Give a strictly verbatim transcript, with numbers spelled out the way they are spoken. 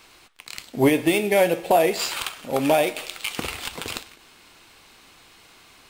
We're then going to place or make